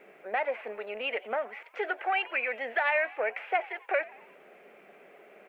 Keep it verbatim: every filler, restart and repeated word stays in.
medicine when you need it most, to the point where your desire for excessive per-